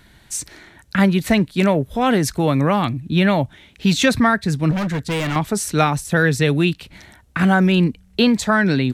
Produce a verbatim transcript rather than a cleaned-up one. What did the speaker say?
And you'd think, you know, what is going wrong? You know, he's just marked his one hundredth day in office last Thursday week. And I mean, internally,